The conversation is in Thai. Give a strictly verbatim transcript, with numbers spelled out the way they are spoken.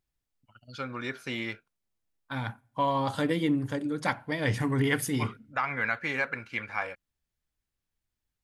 ชลบุรีเอฟซีอ่าพอเคยได้ยินเคยรู้จักไหมเอ่ยชลบุรีเอฟซี ดังอยู่นะพี่ถ้าเป็นทีมไทยอะ